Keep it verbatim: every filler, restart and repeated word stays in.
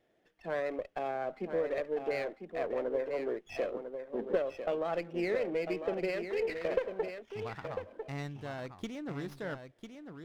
time uh, people had ever danced uh, at one of their homeroot shows. One of their home so shows. a lot of gear so and maybe some dancing. Wow. And uh, Kitty and the Rooster. Uh, Kitty and the Rooster.